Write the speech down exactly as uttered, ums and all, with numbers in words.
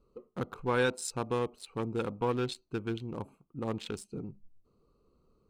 acquired suburbs from the abolished division of Launceston.